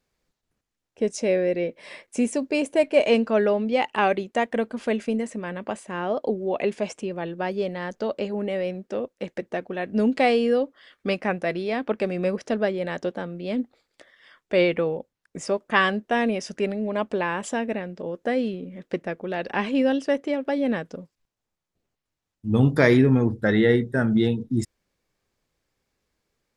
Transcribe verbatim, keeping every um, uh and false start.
Qué chévere. Sí supiste que en Colombia, ahorita creo que fue el fin de semana pasado, hubo el Festival Vallenato, es un evento espectacular. Nunca he ido, me encantaría, porque a mí me gusta el vallenato también, pero eso cantan y eso tienen una plaza grandota y espectacular. ¿Has ido al Festival Vallenato? Nunca he ido, me gustaría ir también. Y